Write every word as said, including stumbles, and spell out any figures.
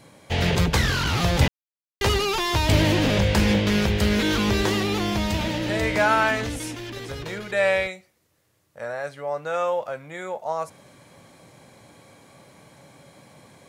Hey guys, it's a new day, and as you all know, a new awesome